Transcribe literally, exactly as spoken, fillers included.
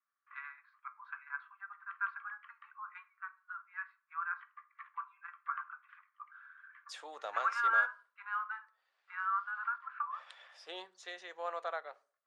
Es responsabilidad suya contactarse con el técnico e indicar los días y horas disponibles para tal defecto. Chuta, más encima. ¿Tiene dónde, ¿Tiene dónde anotar, por favor? Sí, sí, sí, puedo anotar acá.